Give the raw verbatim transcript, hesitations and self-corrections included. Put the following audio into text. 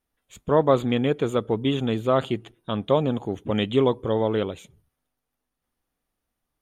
Спроба змінити запобіжний захід Антоненку в понеділок провалилась.